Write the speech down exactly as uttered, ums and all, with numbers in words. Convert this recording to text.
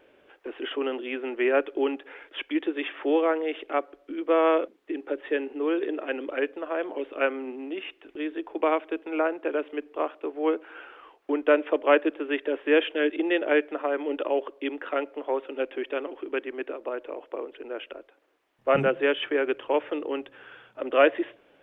Das ist schon ein Riesenwert und es spielte sich vorrangig ab über den Patient Null in einem Altenheim aus einem nicht risikobehafteten Land, der das mitbrachte wohl. Und dann verbreitete sich das sehr schnell in den Altenheimen und auch im Krankenhaus und natürlich dann auch über die Mitarbeiter auch bei uns in der Stadt. Waren da sehr schwer getroffen und am dreißigsten